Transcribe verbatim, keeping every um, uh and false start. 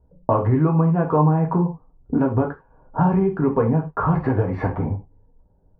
अघिल्लो महिना कमाएको लगभग हरेक रुपैयाँ खर्च गरिसकेँ।